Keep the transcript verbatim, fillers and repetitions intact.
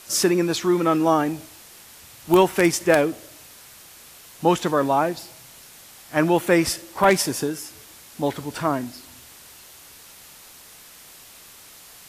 sitting in this room and online will face doubt most of our lives, and will face crises multiple times.